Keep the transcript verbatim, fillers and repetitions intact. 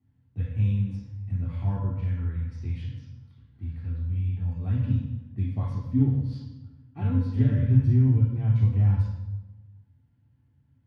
the Haynes and the Harbor generating stations, because we don't like the fossil fuels. I don't scary to deal with natural gas.